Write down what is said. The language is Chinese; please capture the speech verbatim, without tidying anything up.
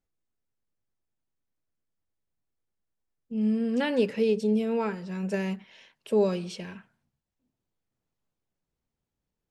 嗯，那你可以今天晚上再做一下。